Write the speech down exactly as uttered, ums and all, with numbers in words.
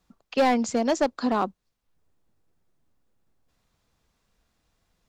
के एंड से है ना सब खराब।